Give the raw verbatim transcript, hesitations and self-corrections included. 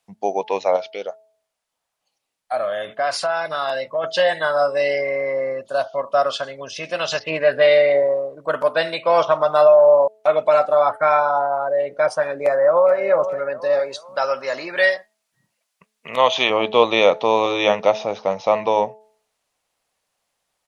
un poco todos a la espera. Claro, en casa, nada de coche, nada de transportaros a ningún sitio. No sé si desde el cuerpo técnico os han mandado algo para trabajar en casa en el día de hoy o simplemente habéis dado el día libre. No, sí, hoy todo el día, todo el día en casa descansando.